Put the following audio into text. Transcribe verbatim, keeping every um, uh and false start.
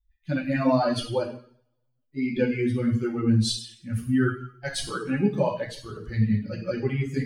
kind of analyze what A E W is going for their women's, you know, from your expert, and I will call it expert opinion. Like, like, what do you think